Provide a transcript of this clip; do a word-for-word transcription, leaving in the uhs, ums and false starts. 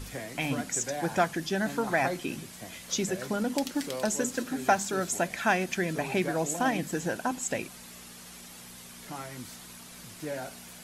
Angst with Doctor Jennifer Radke. She's a clinical pro- assistant professor of psychiatry and behavioral sciences at Upstate. Times depth